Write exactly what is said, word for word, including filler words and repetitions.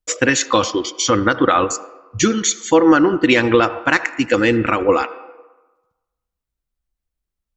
els tres cossos són naturals, junts formen un triangle pràcticament regular.